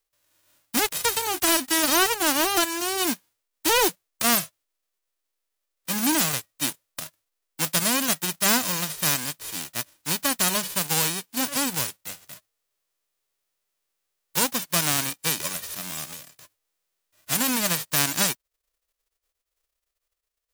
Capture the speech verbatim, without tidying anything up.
Miksi sinun täytyy aina olla niin tiukka? En minä ole tiukka, mutta meillä pitää olla säännöt siitä, mitä talossa voi ja ei voi tehdä. Kookosbanaani ei ole samaa mieltä. Hänen mielestään äiti